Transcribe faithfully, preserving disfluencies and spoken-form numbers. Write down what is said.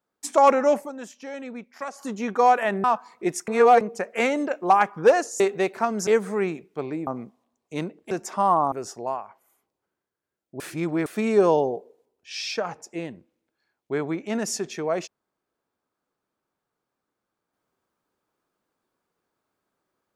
started off on this journey, we trusted you, God, and now it's going to end like this. There comes every believer in the time of his life where we feel shut in, where we're in a situation